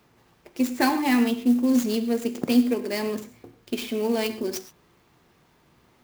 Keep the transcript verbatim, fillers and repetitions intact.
que são realmente inclusivas e que têm programas que estimulam a inclusão.